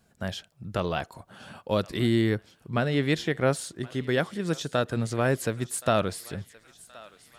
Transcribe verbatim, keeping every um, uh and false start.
знаєш, далеко. От, і в мене є вірш якраз, який би я хотів зачитати, називається «Від старості».